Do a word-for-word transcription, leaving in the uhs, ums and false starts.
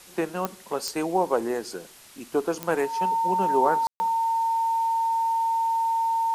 tenen la seua bellesa i totes mereixen una lloança.